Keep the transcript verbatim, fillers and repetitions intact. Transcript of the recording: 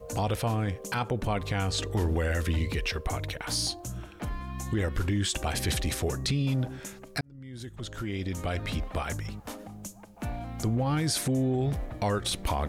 Spotify, Apple Podcast, or wherever you get your podcasts. We are produced by fifty fourteen, and the music was created by Pete Bybee. The Wise Fool Arts Podcast